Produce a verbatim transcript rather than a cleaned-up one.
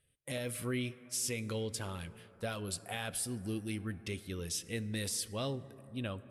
every single time. That was absolutely ridiculous in this, well, you know,